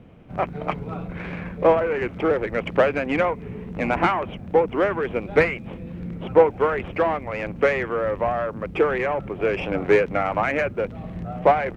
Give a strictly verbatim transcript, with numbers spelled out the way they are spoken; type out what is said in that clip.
Well, I think it's terrific, Mister President. You know, in the House, both Rivers and Bates spoke very strongly in favor of our materiel position in Vietnam. I had the five